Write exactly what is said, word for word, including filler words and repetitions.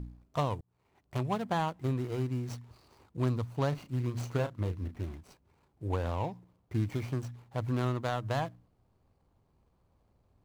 Oh, and what about in the eighties when the flesh-eating strep made an appearance? Well, pediatricians have known about that